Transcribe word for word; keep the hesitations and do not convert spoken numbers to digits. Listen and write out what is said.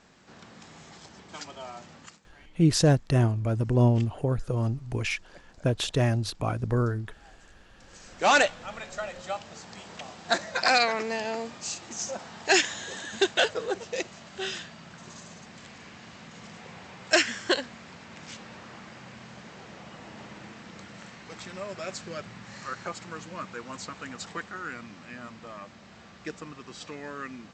He sat down by the blown hawthorn bush that stands by the berg. Got it! I'm going to try to jump the speed bump. Oh, no. Jeez. But you know, that's what our customers want. They want something that's quicker and, and uh, get them to the store and